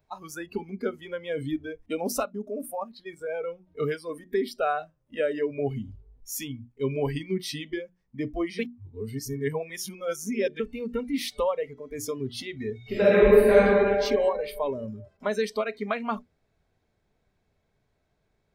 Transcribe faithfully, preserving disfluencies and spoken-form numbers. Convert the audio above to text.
carros aí que eu nunca vi na minha vida. Eu não sabia o quão forte eles eram. Eu resolvi testar e aí eu morri. Sim, eu morri no Tibia. Depois de... Eu tenho tanta história que aconteceu no Tibia que daria pra ficar durante horas falando. Mas a história que mais marcou